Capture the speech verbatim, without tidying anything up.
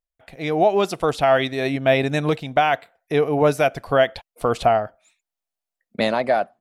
You know, what was the first hire you, you made? And then looking back, it, was that the correct first hire? Man, I got